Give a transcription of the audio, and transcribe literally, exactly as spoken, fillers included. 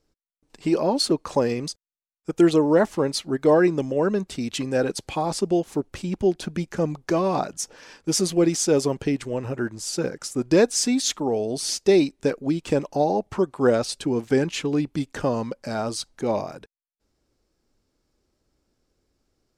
He also claims that there's a reference regarding the Mormon teaching that it's possible for people to become gods. This is what he says on page one hundred six. The Dead Sea Scrolls state that we can all progress to eventually become as God.